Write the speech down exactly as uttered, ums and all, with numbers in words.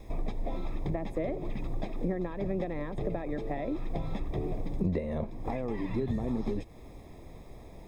That's it? You're not even going to ask about your pay? Damn. I already did my negotiation.